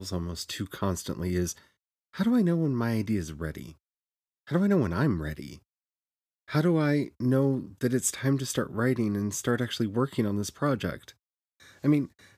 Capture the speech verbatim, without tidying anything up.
almost too constantly is, how do I know when my idea is ready? How do I know when I'm ready? How do I know that it's time to start writing and start actually working on this project? I mean,